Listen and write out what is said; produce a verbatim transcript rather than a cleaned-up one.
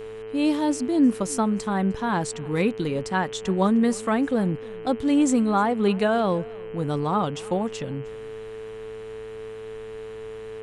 He has been for some time past greatly attached to one Miss Franklin, a pleasing, lively girl with a large fortune.